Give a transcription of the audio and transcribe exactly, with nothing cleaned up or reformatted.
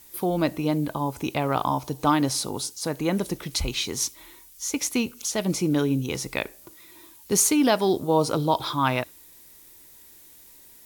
form at the end of the era of the dinosaurs, so at the end of the Cretaceous, sixty, seventy million years ago. The sea level was a lot higher.